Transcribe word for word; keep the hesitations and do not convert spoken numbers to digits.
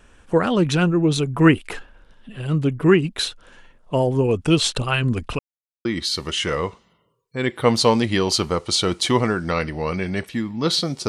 For Alexander was a Greek, and the Greeks, although at this time the release of a show, and it comes on the heels of episode two hundred ninety-one, and if you listen to